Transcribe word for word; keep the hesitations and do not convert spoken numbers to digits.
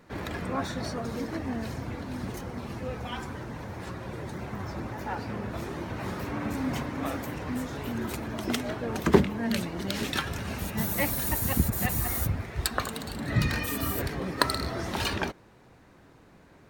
二十手艺。嗯。